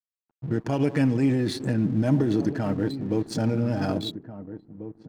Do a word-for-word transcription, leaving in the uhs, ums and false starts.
Republican leaders and members of the Congress, both Senate and the House,